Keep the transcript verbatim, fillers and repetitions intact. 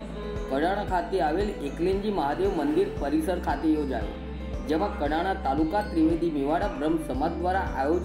કડાણા ખાતે આવેલ એકલિંગજી મહાદેવ મંદિર પરિસર ખાતે યોજાયો, જેમાં કડાણા તાલુકા ત્રિવેદી મેવાડા બ્રહ્મ સમાજ દ્વારા આયોજિત